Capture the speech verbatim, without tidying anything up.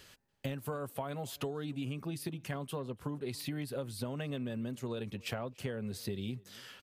And for our final story, the Hinckley City Council has approved a series of zoning amendments relating to child care in the city.